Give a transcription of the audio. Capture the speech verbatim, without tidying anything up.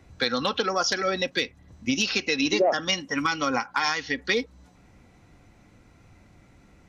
pero no te lo va a hacer la O N P. Dirígete directamente, ya. hermano, a la A F P